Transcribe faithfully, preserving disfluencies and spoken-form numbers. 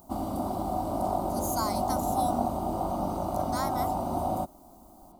สดใสแต่คมจำได้ไหม